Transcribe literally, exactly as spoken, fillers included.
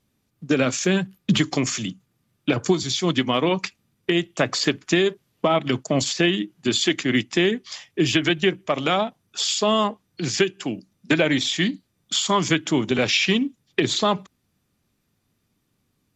de la fin du conflit. La position du Maroc est acceptée par le Conseil de sécurité, et je veux dire par là, sans veto de la Russie, sans veto de la Chine et sans